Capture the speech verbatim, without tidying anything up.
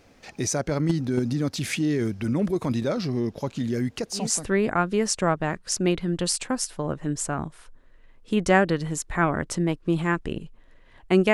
Et ça a permis de, d'identifier de nombreux candidats. Je crois qu'il y a eu quatre cent cinq. These three obvious drawbacks made him distrustful of himself. He doubted his power to make me happy. And